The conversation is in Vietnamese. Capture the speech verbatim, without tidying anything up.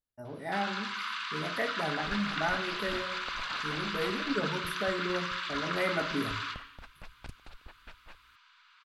ở Hội An thì nó cách Đà Nẵng ba mươi cây, thì lúc đấy rất nhiều homestay luôn và nó ngay mặt biển.